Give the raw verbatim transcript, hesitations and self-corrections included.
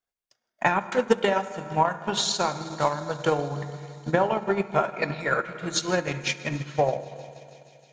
After the death of Marpa's son Dharma Dode, Milarepa inherited his lineage in full.